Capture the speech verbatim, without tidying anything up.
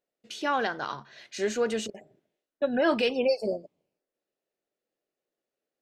漂亮的啊，只是说就是就没有给你那种